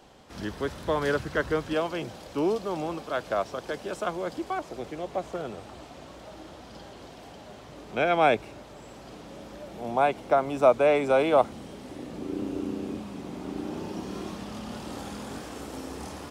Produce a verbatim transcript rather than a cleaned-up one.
Depois que o Palmeiras fica campeão, vem todo mundo pra cá. Só que aqui, essa rua aqui passa, continua passando. Né, Mike? Um Mike camisa dez aí, ó.